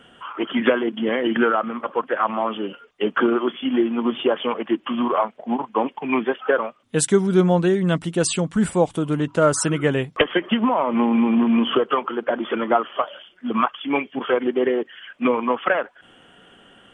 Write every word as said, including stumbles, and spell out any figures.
et qu'ils allaient bien, et il leur a même apporté à manger. Et que aussi les négociations étaient toujours en cours, donc nous espérons. Est-ce que vous demandez une implication plus forte de l'État sénégalais? Effectivement, nous, nous, nous souhaitons que l'État du Sénégal fasse le maximum pour faire libérer nos, nos frères.